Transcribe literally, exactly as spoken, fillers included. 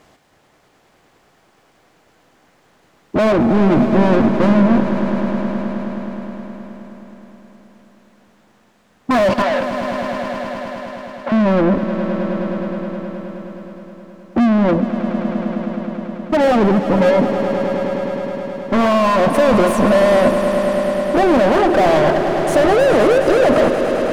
そうですね。でもなんかそれでもいいのか